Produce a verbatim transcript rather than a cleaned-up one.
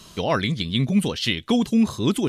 九二零影音工作室沟通合作